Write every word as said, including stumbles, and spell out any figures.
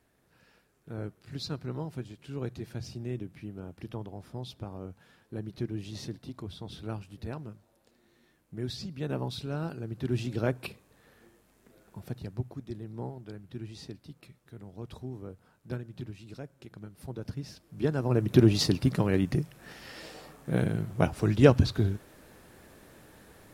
Euh, plus simplement, en fait, j'ai toujours été fasciné depuis ma plus tendre enfance par euh, la mythologie celtique au sens large du terme, mais aussi bien avant cela, la mythologie grecque. En fait, il y a beaucoup d'éléments de la mythologie celtique que l'on retrouve dans la mythologie grecque, qui est quand même fondatrice, bien avant la mythologie celtique en réalité. Euh, voilà, faut le dire parce que